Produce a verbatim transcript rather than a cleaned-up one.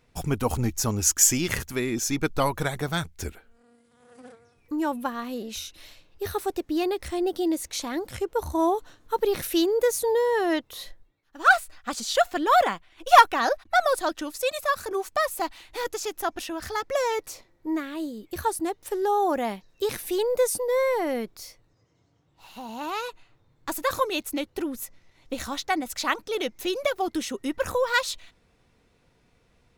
Mach mir doch nicht so ein Gesicht wie sieben Tage Regenwetter. Ja, weisst, ich habe von der Bienenkönigin ein Geschenk bekommen, aber ich finde es nicht. Was? Hast du es schon verloren? Ja, gell? Man muss halt schon auf seine Sachen aufpassen. Das ist jetzt aber schon ein bisschen blöd. Nein, ich habe es nicht verloren. Ich finde es nicht. Hä? Also da komme ich jetzt nicht raus. Wie kannst du denn ein Geschenk nicht finden, das du schon bekommen hast?